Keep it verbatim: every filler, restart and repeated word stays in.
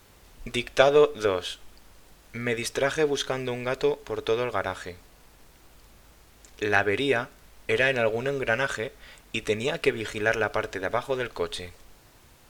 Dictado dos. Me distraje buscando un gato por todo el garaje. La avería era en algún engranaje y tenía que vigilar la parte de abajo del coche.